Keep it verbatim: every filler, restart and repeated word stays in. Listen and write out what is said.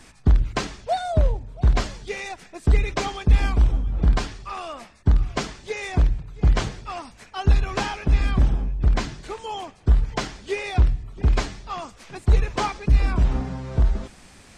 Woo! Yeah, let's get it going now. Uh, yeah, uh, a little louder now. Come on, yeah, uh, let's get it poppin' now.